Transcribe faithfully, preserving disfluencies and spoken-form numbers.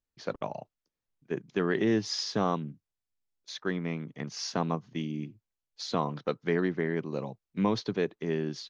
at all. There is some screaming in some of the songs, but very, very little. Most of it is